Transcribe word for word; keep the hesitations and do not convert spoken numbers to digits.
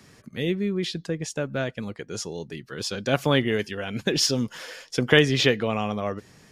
maybe we should take a step back and look at this a little deeper. So definitely agree with you, Ren. There's some some crazy shit going on in the orbit.